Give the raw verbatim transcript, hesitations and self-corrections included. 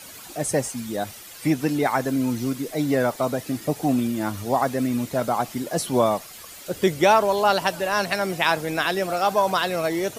أساسية في ظل عدم وجود أي رقابة حكومية وعدم متابعة الأسواق. التجار والله لحد الآن احنا مش عارفين عليهم رقابة وما عليهم غيط.